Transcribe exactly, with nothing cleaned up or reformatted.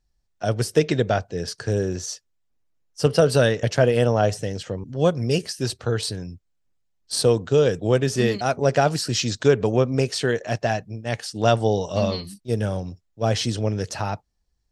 I was thinking about this because sometimes I, I try to analyze things from what makes this person so good. What is it? Mm-hmm. Like, obviously she's good, but what makes her at that next level of, mm-hmm. you know, why she's one of the top